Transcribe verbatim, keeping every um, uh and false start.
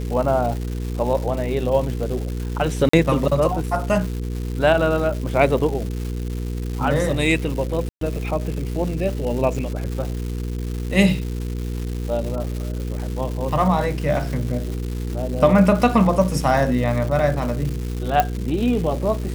وانا خلاص، وانا ايه اللي هو مش بدوق. عارف صينيه البطاطس حتى؟ لا لا لا لا مش عايز ادوقهم. عارف صينيه البطاطس اللي بتتحط في الفرن ديت؟ والله العظيم ما بحبها. ايه؟ لا لا لا مش بحبها خالص. حرام عليك يا اخي بجد. طب ما انت بتاكل بطاطس عادي يعني، فرقت على دي؟ لا دي بطاطس